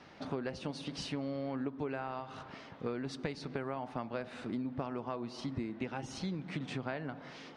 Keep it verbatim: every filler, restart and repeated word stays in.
Entre la science-fiction, le polar, euh, le space opera, enfin bref, il nous parlera aussi des, des racines culturelles